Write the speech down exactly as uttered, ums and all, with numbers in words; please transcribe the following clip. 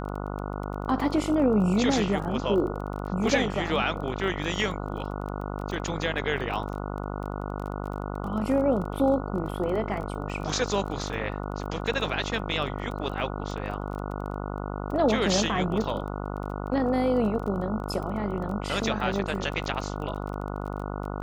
啊，它就是那种鱼的就是鱼骨头，不是鱼软骨，就是鱼的硬骨，就中间那根梁。哦，就是那种嘬骨髓的感觉是吧？不是嘬骨髓，不跟那个完全不一样。鱼骨哪有骨髓啊？那我只能把鱼骨头。那那个鱼骨能嚼下去，能吃吗？能嚼下去，但真给炸酥了。